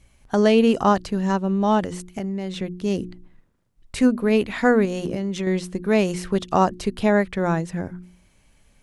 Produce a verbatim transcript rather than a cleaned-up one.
A lady ought to have a modest and measured gait. Too great hurry injures the grace which ought to characterize her.